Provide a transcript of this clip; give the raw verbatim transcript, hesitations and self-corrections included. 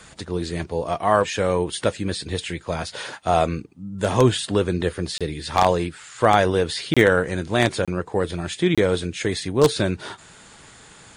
example, uh, our show, Stuff You Missed in History Class, um, the hosts live in different cities. Holly Fry lives here in Atlanta and records in our studios, and Tracy Wilson